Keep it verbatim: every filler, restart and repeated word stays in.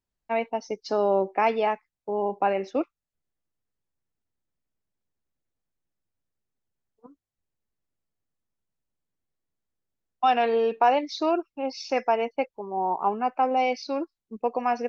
¿Una vez has hecho kayak o paddle surf? Bueno, el paddle surf es- se parece como a una tabla de surf un poco más